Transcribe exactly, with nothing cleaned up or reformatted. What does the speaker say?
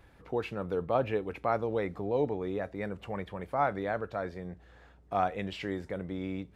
portion of their budget, which, by the way, globally, at the end of twenty twenty-five, the advertising uh, industry is going to be